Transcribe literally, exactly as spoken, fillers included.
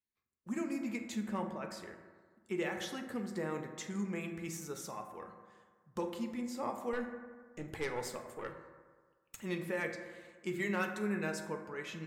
We don't need to get too complex here. It actually comes down to two main pieces of software: bookkeeping software and payroll software. And in fact, if you're not doing an S corporation,